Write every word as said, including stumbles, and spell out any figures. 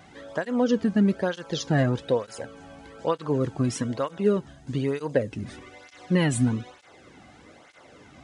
Da li možete da mi kažete šta je ortoza? Odgovor koji sam dobio bio je ubedljiv. Ne znam.